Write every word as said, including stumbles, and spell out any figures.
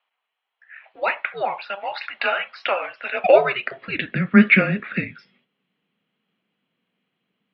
White dwarfs are mostly dying stars that have already completed their red giant phase.